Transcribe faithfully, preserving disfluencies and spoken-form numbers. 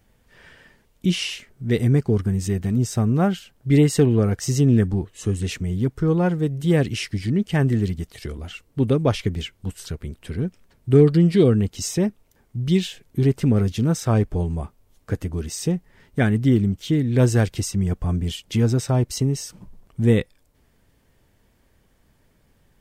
İş ve emek organize eden insanlar bireysel olarak sizinle bu sözleşmeyi yapıyorlar ve diğer iş gücünü kendileri getiriyorlar. Bu da başka bir bootstrapping türü. Dördüncü örnek ise bir üretim aracına sahip olma kategorisi. Yani diyelim ki lazer kesimi yapan bir cihaza sahipsiniz ve